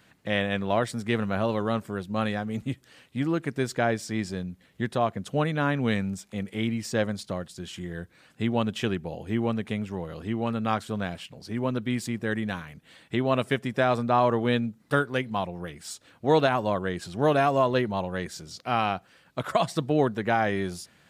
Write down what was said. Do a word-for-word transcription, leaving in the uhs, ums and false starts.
and, and Larson's giving him a hell of a run for his money. I mean, you, you look at this guy's season, you're talking twenty-nine wins in eighty-seven starts this year. He won the Chili Bowl. He won the Kings Royal. He won the Knoxville Nationals. He won the B C thirty-nine. He won a fifty thousand dollars to win dirt late model race, World Outlaw races, World Outlaw late model races. Uh, across the board, the guy is